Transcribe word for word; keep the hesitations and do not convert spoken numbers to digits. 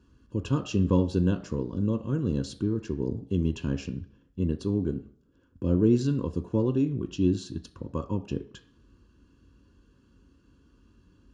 For touch involves a natural and not only a spiritual immutation in its organ, by reason of the quality which is its proper object.